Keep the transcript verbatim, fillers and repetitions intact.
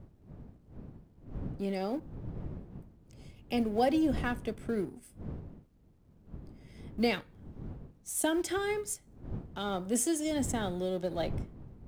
You know? And what do you have to prove? Now, sometimes, um, this is going to sound a little bit like